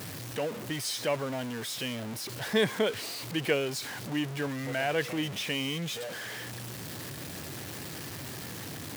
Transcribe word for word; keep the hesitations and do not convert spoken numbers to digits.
don't be stubborn on your stance because we've dramatically changed